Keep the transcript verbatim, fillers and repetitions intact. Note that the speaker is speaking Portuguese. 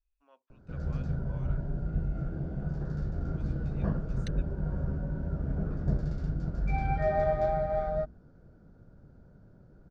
Uma pro trabalho agora. Mas eu queria começar depois.